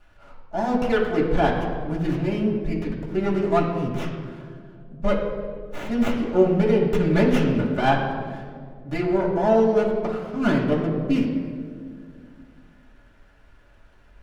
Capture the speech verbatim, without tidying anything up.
all carefully packed, with his name painted clearly on each. But since he omitted to mention the fact, they were all left behind on the beat.